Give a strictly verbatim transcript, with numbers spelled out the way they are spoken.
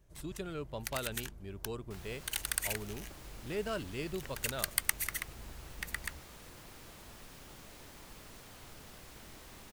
సూచనలు పంపాలని మీరు కోరుకుంటే అవును లేదా లేదు పక్కన